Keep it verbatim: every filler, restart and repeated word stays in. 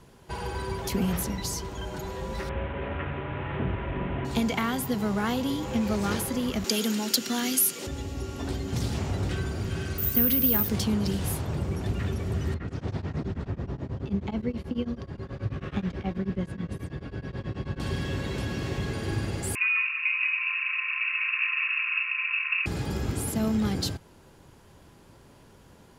to answers. And as the variety and velocity of data multiplies, so do the opportunities in every field and every business. So much